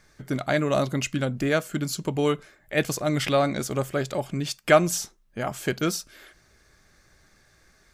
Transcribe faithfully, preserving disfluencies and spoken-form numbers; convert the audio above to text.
den einen oder anderen Spieler, der für den Super Bowl etwas angeschlagen ist oder vielleicht auch nicht ganz ja, fit ist.